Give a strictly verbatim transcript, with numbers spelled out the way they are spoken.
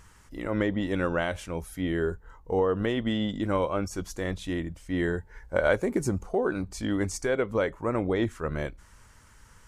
you know, maybe an irrational fear or maybe, you know, unsubstantiated fear, I think it's important to, instead of like run away from it,